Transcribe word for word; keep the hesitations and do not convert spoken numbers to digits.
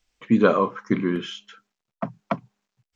wieder aufgelöst.